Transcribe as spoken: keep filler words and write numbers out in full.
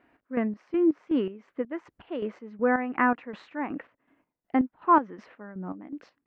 Rym soon sees that this pace is wearing out her strength, and pauses for a moment.